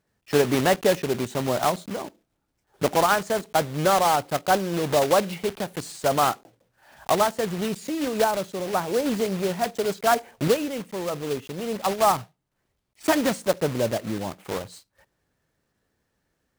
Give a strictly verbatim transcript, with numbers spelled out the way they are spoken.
Should it be Mecca? Should it be somewhere else? No. The Quran says, قَدْ نَرَى تَقَلُّبَ وَجْهِكَ فِي السَّمَاءِ. Allah says, we see you, Ya Rasulullah, raising your head to the sky, waiting for revelation. Meaning, Allah, send us the qibla that you want for us.